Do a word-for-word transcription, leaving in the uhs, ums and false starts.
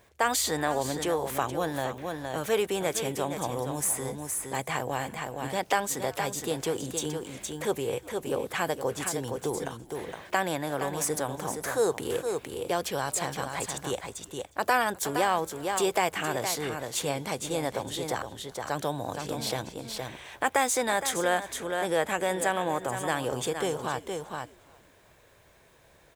当时呢，我们就访问了呃菲律宾的前总统罗姆斯来台湾。你看当时的台积电就已经特别特别有它的国际知名度了。当年那个罗姆斯总统特别特别要求要参访台积电。那当然主要接待他的是前台积电的董事长张忠谋先生。那但是呢，除了除了那个他跟张忠谋董事长有一些对话对话。